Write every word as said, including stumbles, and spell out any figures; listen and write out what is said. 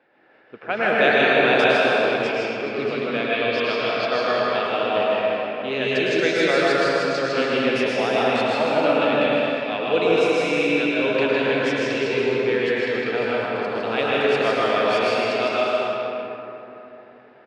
The primary benefit was looking back at Starbuck on holiday. He had two straight starts since starting against the Lions. Uh, what do you see that Bo can actually stay with the Bears to recover? I think Starbuck was tough.